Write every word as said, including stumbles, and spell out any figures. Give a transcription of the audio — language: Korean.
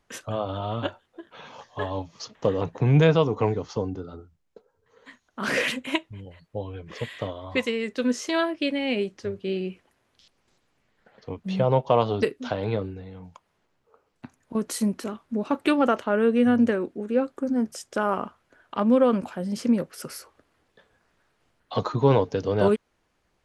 아, 아, 무섭다. 난 군대에서도 그런 게 없었는데 나는. 아, 그래? 어, 어, 야, 무섭다. 그지, 좀 심하긴 해, 이쪽이. 저 음. 피아노 깔아서 네. 다행이었네요. 어, 진짜. 뭐 학교마다 다르긴 음. 한데, 우리 학교는 진짜 아무런 관심이 없었어. 아, 그건 어때? 너네 학, 너희,